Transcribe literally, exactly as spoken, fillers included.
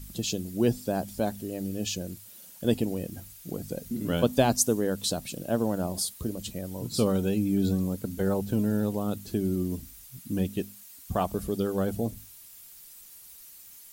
competition with that factory ammunition, and they can win with it. Right. But that's the rare exception. Everyone else pretty much hand loads. So are they using like a barrel tuner a lot to make it proper for their rifle?